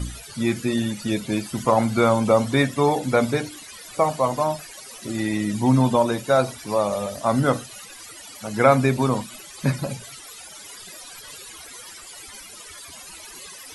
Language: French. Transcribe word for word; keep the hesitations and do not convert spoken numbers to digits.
qui était, qui était sous forme d'un, d'un béton, d'un béton, pardon, et Bono dans les cases, tu vois, un mur. Un grande Bono.